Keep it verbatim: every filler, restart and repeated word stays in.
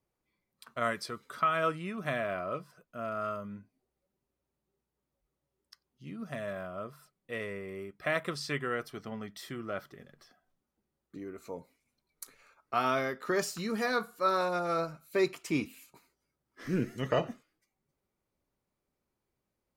All right, so Kyle, you have um, you have a pack of cigarettes with only two left in it. Beautiful. Uh, Chris, you have uh, fake teeth. Mm, okay.